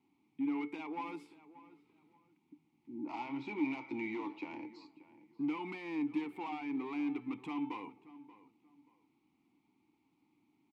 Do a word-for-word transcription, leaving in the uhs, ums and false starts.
You know what that was? I'm assuming not the New York Giants. No man dare fly in the land of Matumbo.